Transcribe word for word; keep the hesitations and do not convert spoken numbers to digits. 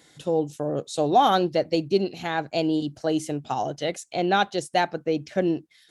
told for so long that they didn't have any place in politics. And not just that, but they couldn't